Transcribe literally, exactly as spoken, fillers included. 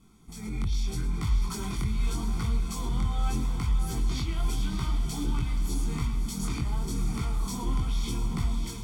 Зачем же на улице взгляды прохожих?